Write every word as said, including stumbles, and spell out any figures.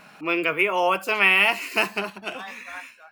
มึงกับพี่โอ๊ตใช่ไหม ใช่ใช่